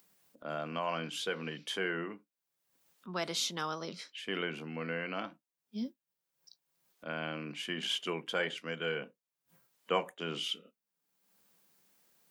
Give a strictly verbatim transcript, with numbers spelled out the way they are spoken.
uh, nineteen seventy-two. Where does Shanoa live? She lives in Woonona. Yeah. And she still takes me to doctors